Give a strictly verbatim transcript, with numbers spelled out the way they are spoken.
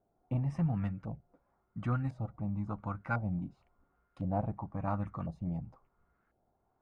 En ese momento, John es sorprendido por Cavendish, quien ha recuperado el conocimiento.